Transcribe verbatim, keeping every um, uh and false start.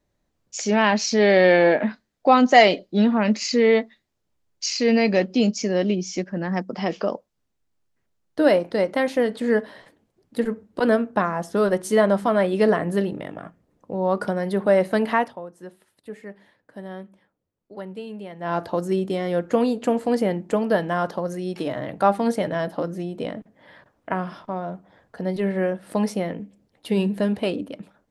起码是光在银行吃吃那个定期的利息，可能还不太够。对对，但是就是就是不能把所有的鸡蛋都放在一个篮子里面嘛。我可能就会分开投资，就是可能稳定一点的投资一点，有中一中风险中等的投资一点，高风险的投资一点，然后可能就是风险均匀分配一点嘛。